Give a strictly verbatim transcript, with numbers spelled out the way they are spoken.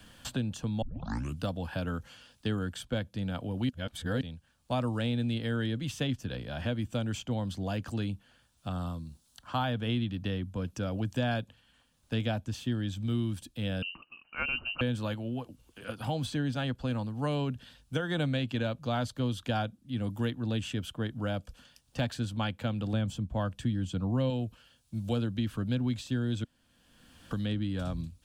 Then tomorrow, a doubleheader, they were expecting, uh, well, we got a lot of rain in the area. Be safe today. Uh, heavy thunderstorms likely, um, high of eighty today. But uh, with that, they got the series moved, and fans are like, well, what, home series, now you're playing on the road. They're going to make it up. Glasgow's got, you know, great relationships, great rep. Texas might come to Lamson Park two years in a row, whether it be for a midweek series or for maybe um,